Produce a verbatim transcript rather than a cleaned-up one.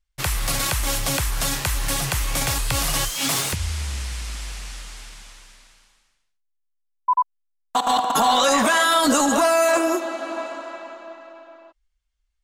All around the world.